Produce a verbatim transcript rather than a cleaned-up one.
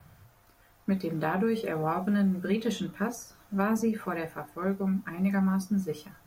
Mit dem dadurch erworbenen britischen Pass war sie vor der Verfolgung einigermaßen sicher.